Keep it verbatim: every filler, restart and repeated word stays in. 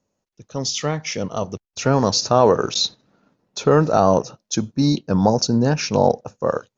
The construction of the Petronas Towers turned out to be a multinational effort.